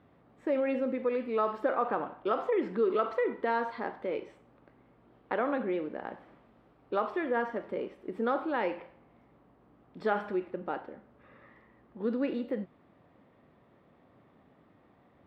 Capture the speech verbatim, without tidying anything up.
Same reason people eat lobster. Oh, come on. Lobster is good. Lobster does have taste. I don't agree with that. Lobster does have taste. It's not like just with the butter. Would we eat it?